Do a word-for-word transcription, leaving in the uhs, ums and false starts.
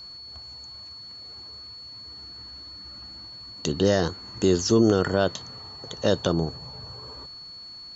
я безумно рад этому